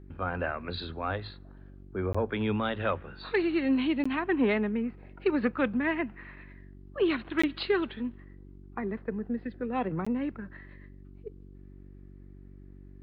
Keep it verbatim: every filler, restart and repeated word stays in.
Find out, Missus Weiss. We were hoping you might help us. Oh, he didn't, he didn't have any enemies. He was a good man. We have three children. I left them with Missus Bilotti, my neighbor.